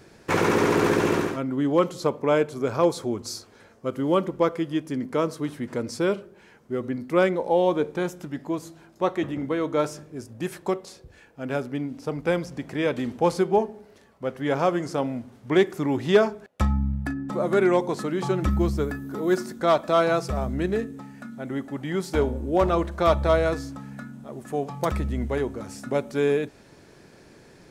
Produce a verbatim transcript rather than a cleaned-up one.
And we want to supply it to the households. But we want to package it in cans which we can sell. We have been trying all the tests because packaging biogas is difficult and has been sometimes declared impossible. But we are having some breakthrough here. A very local solution because the waste car tires are many and we could use the worn out car tires for packaging biogas. But uh,